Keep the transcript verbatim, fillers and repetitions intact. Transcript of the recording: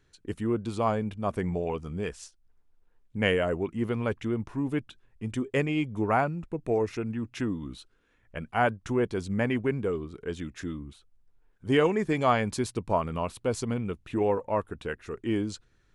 if you had designed nothing more than this. Nay, I will even let you improve it into any grand proportion you choose, and add to it as many windows as you choose. The only thing I insist upon in our specimen of pure architecture is,